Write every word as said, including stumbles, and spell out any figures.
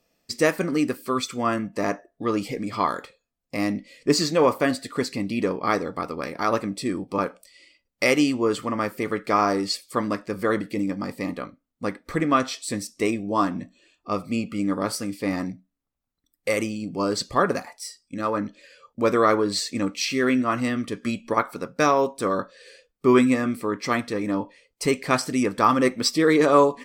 It's definitely the first one that really hit me hard. And this is no offense to Chris Candido either, by the way. I like him too, but Eddie was one of my favorite guys from like the very beginning of my fandom. Like pretty much since day one of me being a wrestling fan, Eddie was a part of that, you know, and whether I was, you know, cheering on him to beat Brock for the belt or booing him for trying to, you know, take custody of Dominic Mysterio,